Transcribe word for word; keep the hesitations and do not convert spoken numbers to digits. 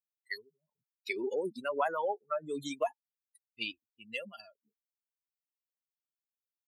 kiểu kiểu ố chị nó quá lố, nó vô duyên quá. Thì thì nếu mà